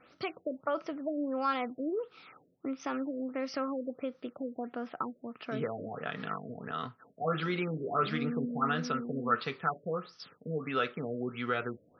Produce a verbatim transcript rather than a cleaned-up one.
pick the both of them you want to be, and sometimes they're so hard to pick because they're both awful choices. Yeah, I know, I know. I was reading, I was reading some comments on some of our TikTok posts, and it would be like, you know, would you rather